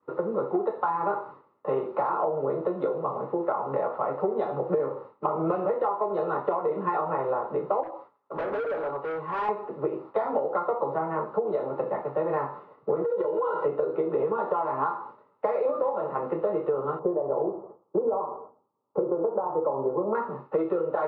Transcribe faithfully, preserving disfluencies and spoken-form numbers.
ứng về cuối Tết ba đó, thì cả ông Nguyễn Tấn Dũng và Nguyễn Phú Trọng đều phải thú nhận một điều, mà mình phải cho công nhận là cho điểm hai ông này là điểm tốt. Bởi vì là một hai vị cán bộ cao cấp Cộng sản Việt Nam thú nhận về tình trạng kinh tế Việt Nam. Nguyễn Tấn Dũng thì tự kiểm điểm cho rằng cái yếu tố hình thành kinh tế thị trường chưa đầy đủ. Lý do thị trường đất đai thì còn nhiều vướng mắc, thị trường tài